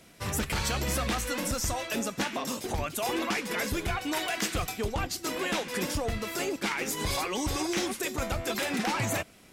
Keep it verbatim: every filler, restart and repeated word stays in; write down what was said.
The ketchup, the mustard, the salt, and the pepper. Pour it on right, guys, we got no extra. You watch the grill, control the flame, guys. Follow the rules, stay productive and wise.